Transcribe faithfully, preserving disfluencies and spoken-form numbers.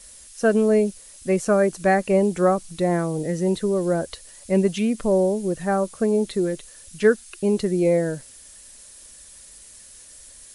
Suddenly, they saw its back end drop down as into a rut, and the G-pole, with Hal clinging to it, jerk into the air.